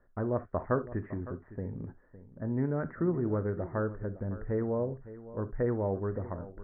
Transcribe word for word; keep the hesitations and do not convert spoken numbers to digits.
I left the harp to choose its theme, and knew not truly whether the harp had been Peiwoh, or Peiwoh were the harp.